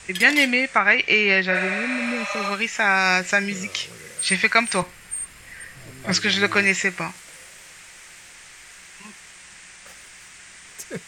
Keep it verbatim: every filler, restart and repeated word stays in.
J'ai bien aimé, pareil, et euh, j'avais même mis en favori sa, sa musique. J'ai fait comme toi, parce que je le connaissais pas.